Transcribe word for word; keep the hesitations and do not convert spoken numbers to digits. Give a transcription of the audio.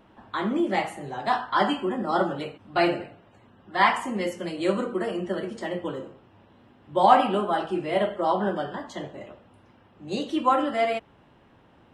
అన్ని వ్యాక్సిన్ లాగా అది కూడా నార్మలే. బై ద వే, వ్యాక్సిన్ వేసుకునే ఎవరు కూడా ఇంతవరకు చనిపోలేదు. బాడీలో వాళ్ళకి వేరే ప్రాబ్లం వలన చనిపోయారు. మీకు ఈ బాడీలో వేరే